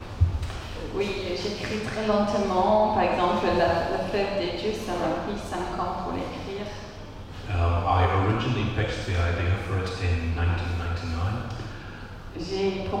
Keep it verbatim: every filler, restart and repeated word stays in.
Oui, j'écris très lentement. Par exemple, la, la fève des dieux, ça m'a pris cinq ans pour l'écrire. Um, I originally pitched the idea for it in nineteen ninety-nine. J'ai